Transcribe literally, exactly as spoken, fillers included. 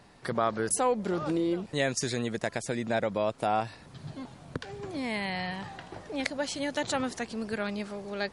Kebaby. Są brudni. Niemcy, że niby taka solidna robota. Nie, nie, chyba się nie otaczamy w takim gronie w ogóle.